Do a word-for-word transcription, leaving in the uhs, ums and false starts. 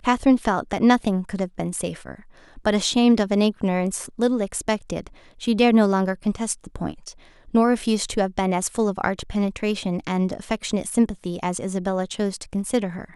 Catherine felt that nothing could have been safer, but ashamed of an ignorance little expected, she dared no longer contest the point, nor refuse to have been as full of arch penetration and affectionate sympathy as Isabella chose to consider her.